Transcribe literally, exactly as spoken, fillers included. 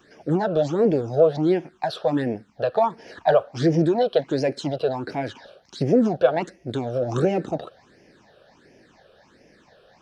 On a besoin de revenir à soi-même, d'accord? Alors, je vais vous donner quelques activités d'ancrage qui vont vous permettre de vous réapproprier